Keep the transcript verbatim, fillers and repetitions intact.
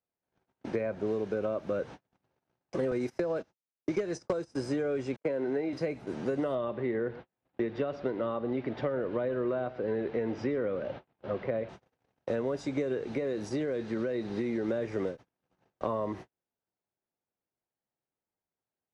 dabbed a little bit up, but anyway, you feel it. You get as close to zero as you can, and then you take the, the knob here, the adjustment knob, and you can turn it right or left and, and zero it, okay? And once you get it, get it zeroed, you're ready to do your measurement. Um,